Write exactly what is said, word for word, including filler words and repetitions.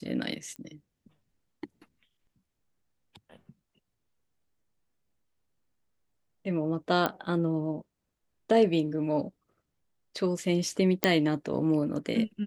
しれないですね。でもまたあのダイビングも挑戦してみたいなと思うので、うん